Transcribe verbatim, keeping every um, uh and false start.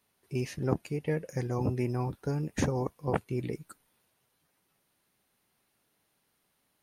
is located along the northern shore of the lake.